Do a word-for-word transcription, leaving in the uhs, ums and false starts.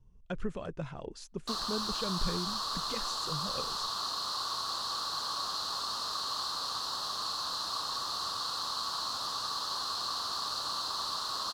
I provide the house, the footmen, the champagne, the guests are hers.